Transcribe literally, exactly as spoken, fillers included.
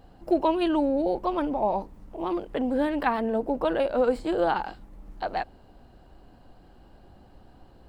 กูก็ไม่รู้ก็มันบอกว่ามันเป็นเพื่อนกันแล้วกูก็เลยเออเชื่อแบบ